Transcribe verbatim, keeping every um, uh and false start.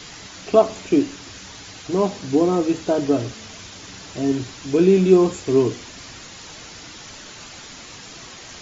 Clark Street, North Buona Vista Drive, and Belilios Road.